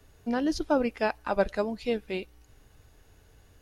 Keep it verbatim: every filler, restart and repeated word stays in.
El personal de su fábrica abarcaba un jefe,